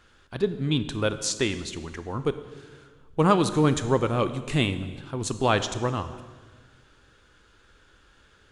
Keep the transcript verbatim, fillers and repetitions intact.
I didn't mean to let it stay, Mister Winterbourne, but when I was going to rub it out, you came, and I was obliged to run off.